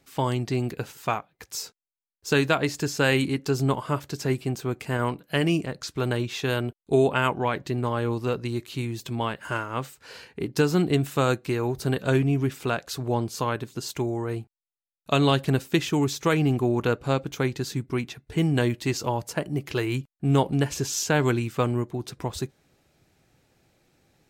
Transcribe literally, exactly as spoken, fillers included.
finding of fact. So that is to say, it does not have to take into account any explanation or outright denial that the accused might have. It doesn't infer guilt, and it only reflects one side of the story. Unlike an official restraining order, perpetrators who breach a PIN notice are technically not necessarily vulnerable to prosecution.